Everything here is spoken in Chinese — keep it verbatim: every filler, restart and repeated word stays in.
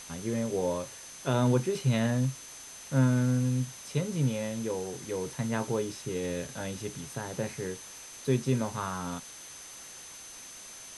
啊，因为我，嗯、我之前，嗯，前几年有有参加过一些，嗯、一些比赛，但是最近的话，